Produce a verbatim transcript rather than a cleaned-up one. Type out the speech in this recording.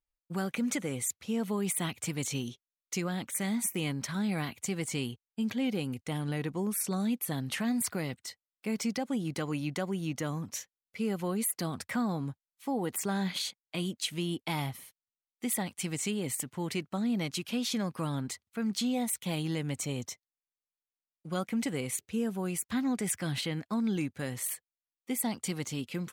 Welcome to this PeerVoice activity. To access the entire activity, including downloadable slides and transcript, go to www.peervoice.com forward slash HVF. This activity is supported by an educational grant from G S K Limited. Welcome to this PeerVoice panel discussion on lupus. This activity comprises